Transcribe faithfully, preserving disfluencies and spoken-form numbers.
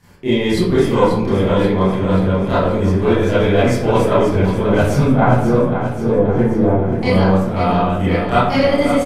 E su questo appunto ne parleremo anche durante la puntata, quindi se volete sapere la risposta, oltre a questo ragazzo sondaggio, seguite la nostra diretta.